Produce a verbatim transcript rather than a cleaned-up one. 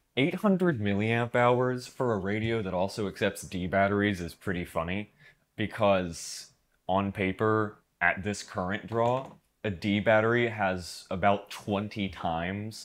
eight hundred milliamp hours for a radio that also accepts D batteries is pretty funny, because on paper, at this current draw, a D battery has about twenty times